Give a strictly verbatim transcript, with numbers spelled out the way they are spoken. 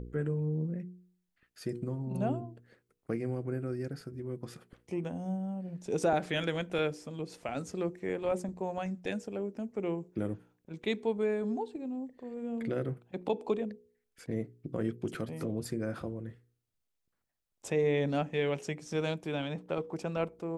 pero eh, sí, no, ¿No? ¿para qué me voy a poner a odiar ese tipo de cosas? Claro. Sí, o sea, al final de cuentas son los fans los que lo hacen como más intenso la cuestión, pero Claro, el K-pop es música, ¿no? Pues, claro, es pop coreano. sí, no, yo escucho harto Sí. música de japonés. Sí, no, yo igual sí que sí, también, también he estado escuchando harto